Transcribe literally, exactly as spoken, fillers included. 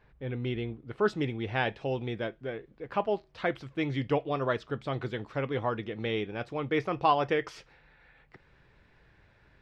in a meeting, the first meeting we had, told me that the, a couple types of things you don't want to write scripts on because they're incredibly hard to get made. And that's one based on politics.